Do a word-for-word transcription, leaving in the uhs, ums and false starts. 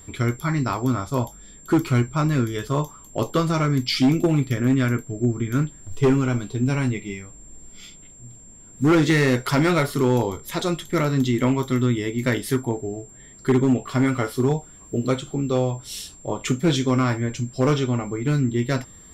결판이 나고 나서 그 결판에 의해서 어떤 사람이 주인공이 되느냐를 보고 우리는 대응을 하면 된다는 얘기예요. 물론 이제 가면 갈수록 사전투표라든지 이런 것들도 얘기가 있을 거고, 그리고 뭐 가면 갈수록 뭔가 조금 더 어, 좁혀지거나 아니면 좀 벌어지거나 뭐 이런 얘기가